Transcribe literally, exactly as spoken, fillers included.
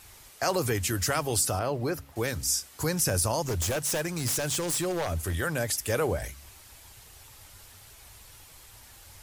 Elevate your travel style with Quince. Quince has all the jet-setting essentials you'll want for your next getaway.